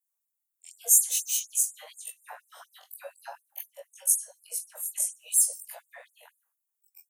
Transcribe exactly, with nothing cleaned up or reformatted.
Institution is managed by Mohammed Kurka and the principal is Professor Yusuf Kapadia.